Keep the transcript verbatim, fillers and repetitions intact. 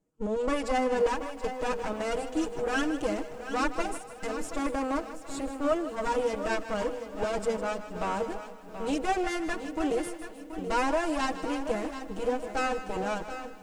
मुंबई जाए वाला एकटा अमेरिकी उड़ान के वापस एम्स्टर्डम शिफोल हवाई अड्डा पर ल जेबाक बाद नीदरलैंडक पुलिस बारह यात्री के गिरफ्तार केलक।